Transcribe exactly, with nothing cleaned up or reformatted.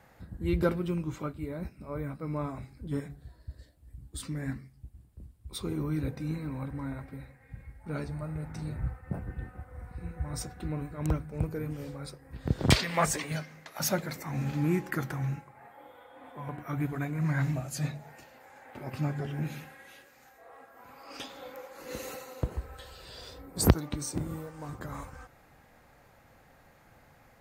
ये गर्भजून गुफा की है और यहाँ पे माँ जो है उसमें सोई हुई रहती हैं और माँ यहाँ पे विराजमान रहती है। माँ सबकी मनोकामना पूर्ण करे। मैं माँ सब माँ से यह आशा करता हूँ, उम्मीद करता हूँ। और आगे बढ़ेंगे, मैं माँ से प्रार्थना कर रही हूँ। इस तरीके से माँ का